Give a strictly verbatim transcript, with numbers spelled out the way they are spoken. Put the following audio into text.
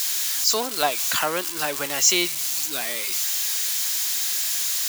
So like current like when I say like